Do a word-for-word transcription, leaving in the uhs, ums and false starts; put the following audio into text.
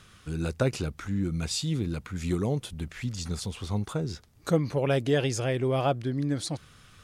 l'attaque la plus massive et la plus violente depuis dix-neuf cent soixante-treize. Comme pour la guerre israélo-arabe de mille neuf cent